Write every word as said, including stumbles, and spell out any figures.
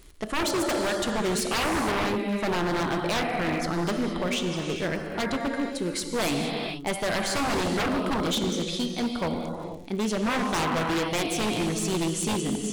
The forces that work to produce all the varying phenomena of air currents on different portions of the Earth are difficult to explain, as there are so many local conditions of heat and cold, and these are modified by the advancing and receding seasons.